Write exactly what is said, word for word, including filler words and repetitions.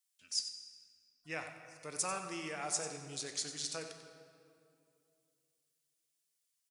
Yeah, but it's on the outside in music, so if you just type